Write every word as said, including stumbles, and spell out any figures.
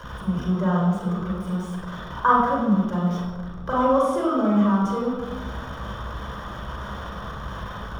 Thank you, darling, said the princess. I couldn't have done it, but I will soon learn how to.